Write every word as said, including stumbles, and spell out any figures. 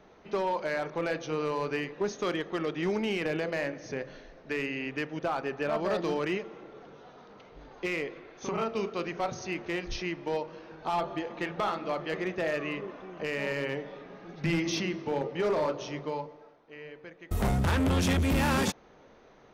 Eh, al Collegio dei Questori è quello di unire le mense dei deputati e dei lavoratori e soprattutto di far sì che il cibo abbia, che il bando abbia criteri eh, di cibo biologico eh, perché a noi ci piace